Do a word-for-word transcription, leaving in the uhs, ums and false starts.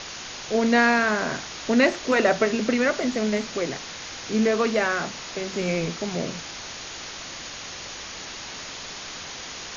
una, una escuela, pero primero pensé en una escuela y luego ya pensé como